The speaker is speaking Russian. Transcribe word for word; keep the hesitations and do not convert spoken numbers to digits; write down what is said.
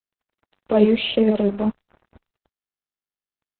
Поющая рыба.